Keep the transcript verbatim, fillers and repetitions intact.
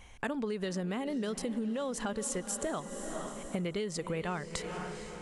I don't believe there's a man in Milton who knows how to sit still, and it is a great art.